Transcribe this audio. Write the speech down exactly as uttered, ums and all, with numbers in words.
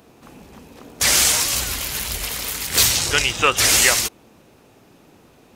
跟你射程一样。